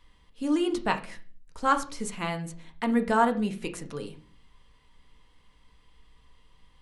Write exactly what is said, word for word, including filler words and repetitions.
He leaned back, clasped his hands, and regarded me fixedly.